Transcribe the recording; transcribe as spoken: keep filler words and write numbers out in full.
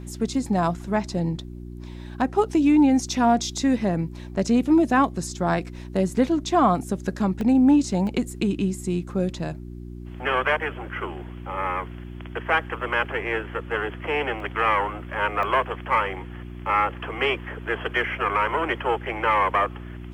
which is now threatened. I put the union's charge to him that even without the strike, there's little chance of the company meeting its E E C quota. No, that isn't true. Uh, the fact of the matter is that there is pain in the ground and a lot of time uh, to make this additional. I'm only talking now about